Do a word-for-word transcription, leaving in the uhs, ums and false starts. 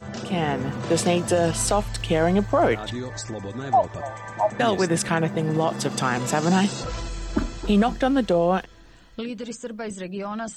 Ken just needs a soft, caring approach. Dealt with this kind of thing lots of times, haven't I? He knocked on the door